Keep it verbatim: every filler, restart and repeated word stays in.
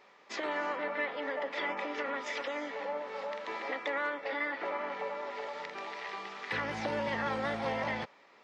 Swear on my brain like the tattoos on my skin. Nothing wrong with that. Promise you it all over.